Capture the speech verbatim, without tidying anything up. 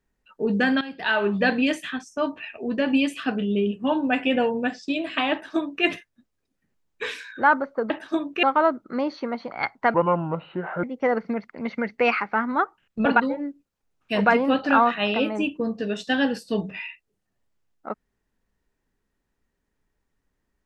وده نايت اوت، ده بيصحى الصبح وده بيصحى بالليل، هما كده وماشيين حياتهم كده. لا بس ده حياتهم كده ده غلط. ماشي ماشي آه، طب انا ماشي حالي دي كده بس مرت... مش مرتاحة، فاهمة؟ برضو. وبعدين كان في وبعدين فترة في اه كملي. حياتي كنت بشتغل الصبح،